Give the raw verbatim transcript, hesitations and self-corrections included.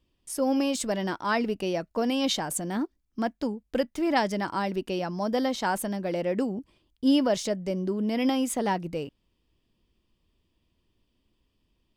ಸೋಮೇಶ್ವರನ ಆಳ್ವಿಕೆಯ ಕೊನೆಯ ಶಾಸನ ಮತ್ತು ಪೃಥ್ವಿರಾಜನ ಆಳ್ವಿಕೆಯ ಮೊದಲ ಶಾಸನಗಳೆರಡೂ ಈ ವರ್ಷದ್ದೆಂದು ನಿರ್ಣಯಿಸಲಾಗಿದೆ.